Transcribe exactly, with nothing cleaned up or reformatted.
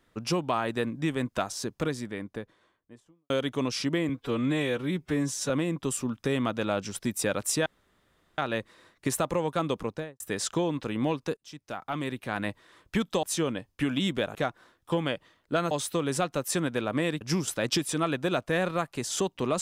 Joe Biden diventasse presidente. Nessun riconoscimento né ripensamento sul tema della giustizia razziale che sta provocando proteste e scontri in molte città americane. Piuttosto azione più libera, come l'ha nascosto l'esaltazione dell'America giusta, eccezionale della terra che sotto la